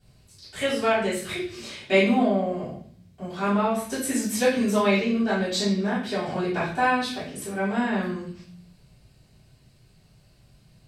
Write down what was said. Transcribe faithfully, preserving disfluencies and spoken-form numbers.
Très ouvert d'esprit. Ben nous, on, on ramasse tous ces outils-là qui nous ont aidés, nous, dans notre cheminement, puis on, on les partage. Fait que c'est vraiment... Euh,